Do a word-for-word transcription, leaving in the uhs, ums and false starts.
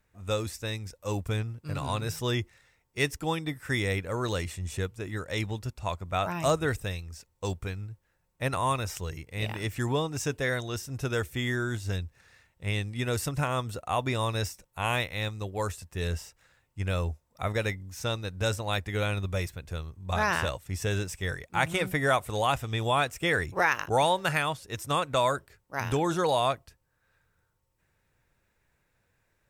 those things open and mm-hmm. honestly, it's going to create a relationship that you're able to talk about right. other things open and honestly. And yeah. if you're willing to sit there and listen to their fears and, and, you know, sometimes I'll be honest, I am the worst at this. You know, I've got a son that doesn't like to go down to the basement to him by right. himself. He says it's scary. Mm-hmm. I can't figure out for the life of me why it's scary. Right. We're all in the house. It's not dark. Right. Doors are locked.